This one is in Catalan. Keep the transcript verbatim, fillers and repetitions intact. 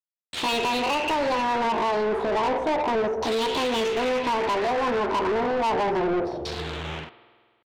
S'entendrà que hi ha una reincidència quan es cometen algunes faltes lleus en el termini de dos anys.